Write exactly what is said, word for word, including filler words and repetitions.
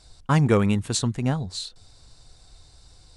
I'm going in for something else.